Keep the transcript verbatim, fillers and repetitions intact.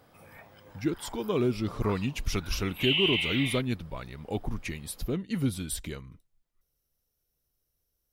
Dziecko należy chronić przed wszelkiego rodzaju zaniedbaniem, okrucieństwem i wyzyskiem.